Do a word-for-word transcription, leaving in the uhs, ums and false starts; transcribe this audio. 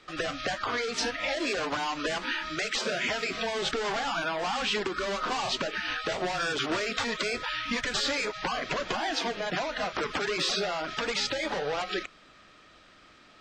them. That creates an eddy around them, makes the heavy flows go around, and allows you to go across. But that water is way too deep. You can see Brian's holding that helicopter pretty, uh, pretty stable. We'll have to